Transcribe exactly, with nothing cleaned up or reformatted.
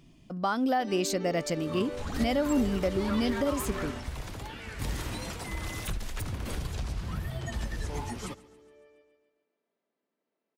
ಬಾಂಗ್ಲಾದೇಶದ ರಚನೆಗೆ ನೆರವು ನೀಡಲು ನಿರ್ಧರಿಸಿತು.